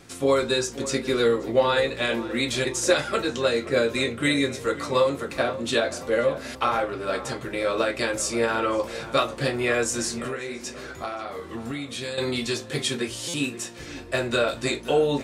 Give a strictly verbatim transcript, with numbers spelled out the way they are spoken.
for this particular wine and region. It sounded like uh, the ingredients for a clone for Captain Jack Sparrow. I really like Tempranillo, like Anciano. Valdepeñas, this great uh, region. You just picture the heat and the, the old